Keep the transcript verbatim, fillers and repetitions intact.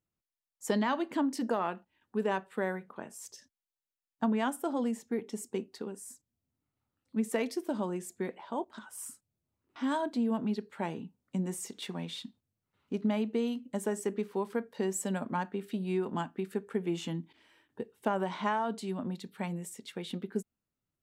So now we come to God with our prayer request, and we ask the Holy Spirit to speak to us. We say to the Holy Spirit, help us. How do you want me to pray in this situation? It may be, as I said before, for a person, or it might be for you, it might be for provision. But Father, how do you want me to pray in this situation? Because